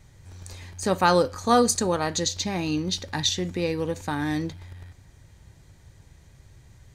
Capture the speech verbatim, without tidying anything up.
So if I look close to what I just changed, I should be able to find